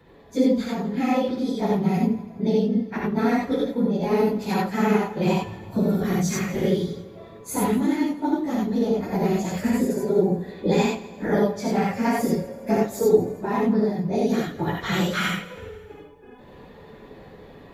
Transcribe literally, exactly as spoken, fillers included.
จึงทำให้พิธีกรรมนั้นเน้นอำนาจพุทธคุณในด้านแคล้วคลาดและคงกระพันชาตรีสามารถป้องกันพยันอันตรายจากข้าศึกศัตรูและรบชนะข้าศึกกลับสู่บ้านเมืองได้อย่างปลอดภัยค่ะ